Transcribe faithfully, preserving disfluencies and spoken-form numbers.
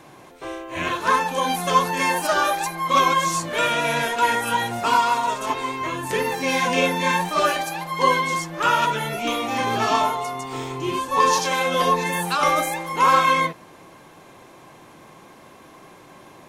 Er hat uns doch gesagt, Gott wäre sein Vater. Dann sind wir ihm gefolgt und haben ihm geglaubt. Die Vorstellung ist aus,